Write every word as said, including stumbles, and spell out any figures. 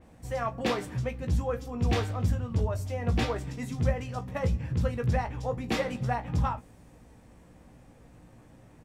Sound boys, make a joyful noise unto the Lord. Stand a voice. Is you ready or petty? Play the bat or be deady black. Pop.